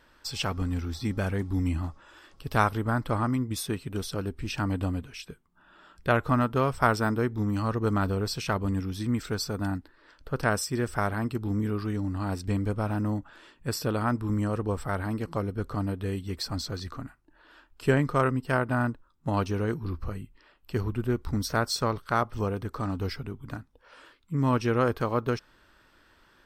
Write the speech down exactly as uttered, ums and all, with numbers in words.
شبانه روزی برای بومی‌ها که تقریباً تا همین بیست و یک دو سال پیش هم ادامه داشته. در کانادا فرزندای بومی‌ها رو به مدارس شبانه روزی میفرستادن تا تأثیر فرهنگ بومی رو روی اونها از بین ببرن و اصطلاحاً بومی‌ها رو با فرهنگ غالب کانادایی یکسان سازی کنن. کیا این کارو می‌کردند؟ مهاجرای اروپایی که حدود پانصد سال قبل وارد کانادا شده بودند. این مهاجرا اعتقاد داشت